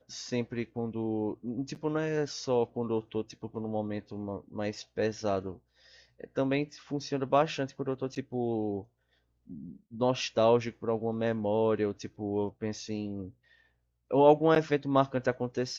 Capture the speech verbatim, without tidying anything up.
sempre quando. Tipo, não é só quando eu tô, tipo, num momento ma- mais pesado. É, também funciona bastante quando eu tô, tipo, nostálgico por alguma memória, ou tipo, eu penso em. Ou algum evento marcante aconteceu.